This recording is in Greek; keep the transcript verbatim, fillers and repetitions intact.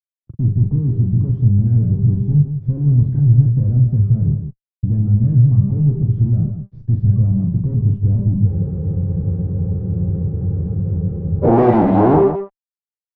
Ηθικό ηχητικό σεμινάριο του Χρήστου θέλει να μας κάνει μια τεράστια χάρη για να ανέβουμε ακόμα πιο ψηλά στις ακροαματικότητες του Apple.